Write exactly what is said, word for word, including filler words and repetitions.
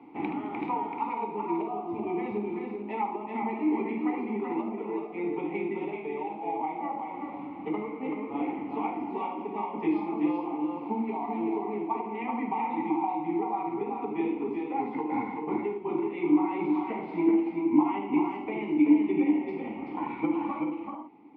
So I have love television, and I love, and I think it would be crazy to love the Redskins but hate the N F L or vice versa. Everybody with me? So I just love the competition. I love, I love who we are, and so we invite everybody because we realize this event is special, but it was a mind-stretching, mind-expanding event. The